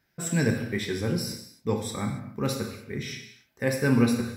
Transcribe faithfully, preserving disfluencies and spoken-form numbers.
Üstüne de kırk beş yazarız. doksan. Burası da kırk beş. Tersten burası da kırk beş.